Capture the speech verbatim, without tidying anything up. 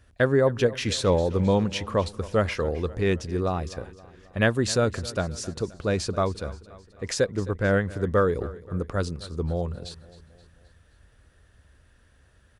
Every object she saw the moment she crossed the threshold appeared to delight her, and every circumstance that took place about her, except the preparing for the burial and the presence of the mourners.